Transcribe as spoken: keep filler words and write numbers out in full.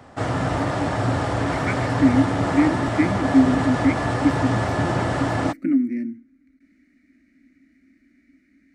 Schwachstellen werden auf Fernbedienungen entdeckt, die von Hubschraubern aufgenommen werden.